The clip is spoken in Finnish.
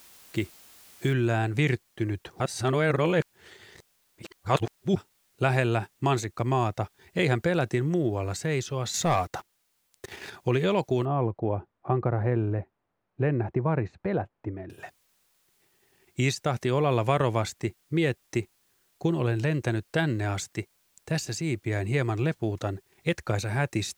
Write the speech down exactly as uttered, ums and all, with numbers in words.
Ki, yllään virttynyt, sano erolle. Kasvu, lähellä mansikkamaata, eihän pelätin muualla seisoa saata. Oli elokuun alkua, ankara helle, lennähti varis pelättimelle. Istahti olalla varovasti, mietti, kun olen lentänyt tänne asti, tässä siipiäin hieman lepuutan, etkaisa hätistä.